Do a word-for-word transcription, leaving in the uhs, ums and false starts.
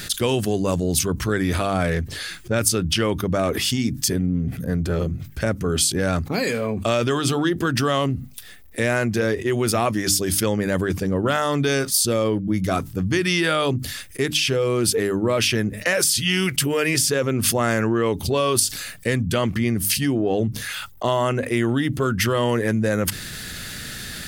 Scoville levels were pretty high. That's a joke about heat and and uh, peppers. Yeah. Hi-yo. Uh, there was a Reaper drone, and uh, it was obviously filming everything around it. So we got the video. It shows a Russian S U twenty-seven flying real close and dumping fuel on a Reaper drone, and then a